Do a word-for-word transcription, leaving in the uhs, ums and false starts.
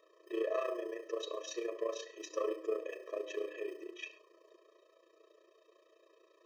They are mementos of Singapore's historical and cultural heritage.